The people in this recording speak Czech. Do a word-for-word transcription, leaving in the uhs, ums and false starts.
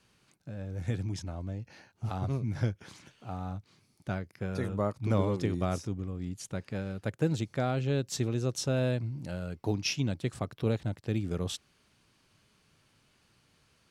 jeden můj známý. A, a tak, těch Bartů no, bylo těch víc. Bartů bylo víc. Tak, tak ten říká, že civilizace končí na těch faktorech, na kterých vyrost